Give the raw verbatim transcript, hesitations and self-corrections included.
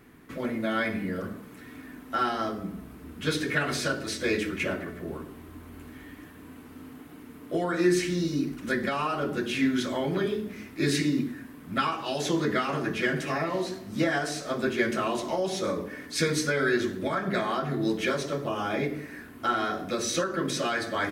twenty-nine here, um, just to kind of set the stage for chapter four. Or is he the God of the Jews only? Is he not also the God of the Gentiles? Yes, of the Gentiles also, since there is one God who will justify uh, the circumcised by